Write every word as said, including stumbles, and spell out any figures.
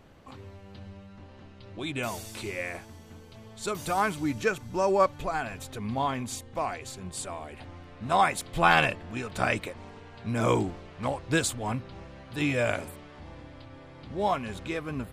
We don't care. Sometimes we just blow up planets to mine spice inside. Nice planet, we'll take it. No, not this one. The Earth. One is given the